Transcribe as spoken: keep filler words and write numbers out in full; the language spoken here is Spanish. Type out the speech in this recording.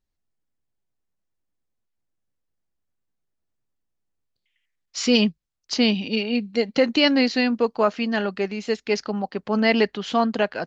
Sí, sí, y, y te, te entiendo y soy un poco afín a lo que dices, que es como que ponerle tu soundtrack a